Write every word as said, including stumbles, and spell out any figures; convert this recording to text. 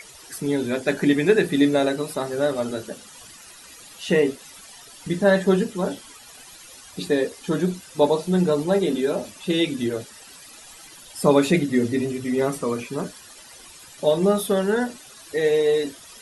kısmı yazıyor. Hatta klibinde de filmle alakalı sahneler var zaten. Şey, bir tane çocuk var. İşte çocuk babasının gazına geliyor. Şeye gidiyor. Savaşa gidiyor. Birinci Dünya Savaşı'na. Ondan sonra ee,